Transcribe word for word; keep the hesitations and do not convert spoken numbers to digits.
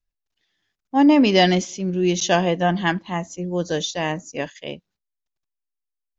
ما نمیدانستیم روی شاهدان هم تاثیر گذاشته است یا خیر.